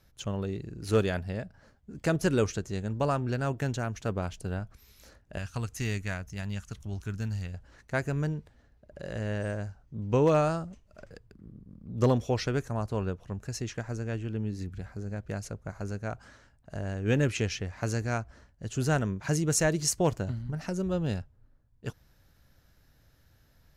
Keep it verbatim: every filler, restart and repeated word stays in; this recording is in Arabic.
چۆنڵی زۆریان هەیە کەمتر لەو شتە تێگەن بەڵام لەناو گەنج ئەم شتە باشترە خەڵک تێگات یعنی یەختر قبولکردن هەیە کاکە من بەوە دڵم خۆشەوێت کەماتۆر لێ بخڕم کەسێککە حەزەکە گوێ لە میوزیک بێ حەزەکە پیاسە بکە حەزەکە وێنە بچێشێ حەزەکە چوزانم حەزی بە سیارێکی سپۆرتە من حەزم بەمەیە